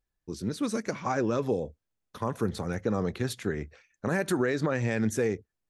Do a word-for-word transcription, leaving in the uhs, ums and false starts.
This was like a high level conference on economic history. And I had to raise my hand and say,